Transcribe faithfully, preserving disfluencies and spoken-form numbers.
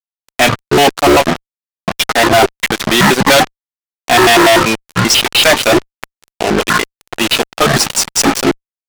and Paul Cullum came out a couple of years ago, and he's successor, or the, the focus of successor,